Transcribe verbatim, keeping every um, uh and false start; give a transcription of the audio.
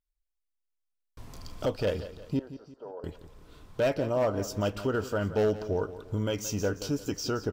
Okay, here's the story. Back in August, my Twitter friend Bolport, who makes these artistic circuit